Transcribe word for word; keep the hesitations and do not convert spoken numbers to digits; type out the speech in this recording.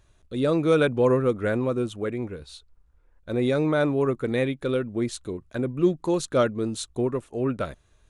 A young girl had borrowed her grandmother's wedding dress, and a young man wore a canary-colored waistcoat and a blue Coast Guardman's coat of old time.